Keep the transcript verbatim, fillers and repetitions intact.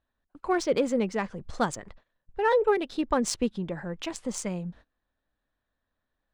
Of course, it isn't exactly pleasant, but I'm going to keep on speaking to her just the same.